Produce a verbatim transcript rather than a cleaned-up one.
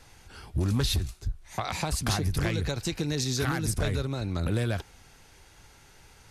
والمشهد حاسب باش يكتبوا لك ارتيكل ناجي جمال سبايدر مان. لا لا